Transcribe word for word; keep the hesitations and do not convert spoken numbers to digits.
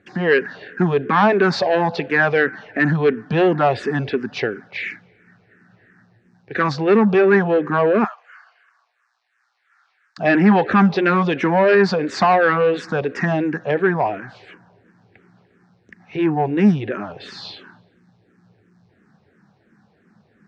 Spirit who would bind us all together and who would build us into the church. Because little Billy will grow up. And he will come to know the joys and sorrows that attend every life. He will need us.